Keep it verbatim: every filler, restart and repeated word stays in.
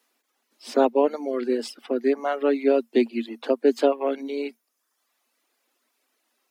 زبان مورد استفاده من را یاد بگیرید تا بتوانید